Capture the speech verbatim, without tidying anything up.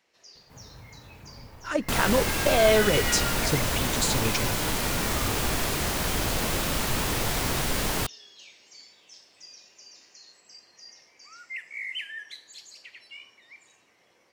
I cannot bear it, said the pewter soldier.